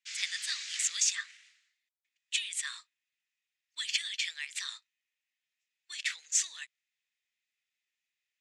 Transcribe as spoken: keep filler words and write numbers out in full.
才能造你所想。制造，为热忱而造，为重塑而